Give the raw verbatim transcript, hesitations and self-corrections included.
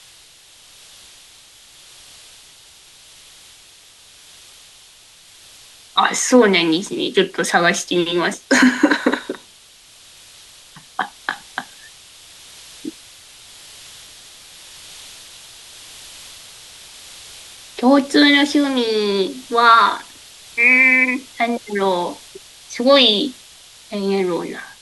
あ、そうなんですね。ちょっと探してみます。共通の趣味は、うーん、なんだろう。すごい、なんやろうな。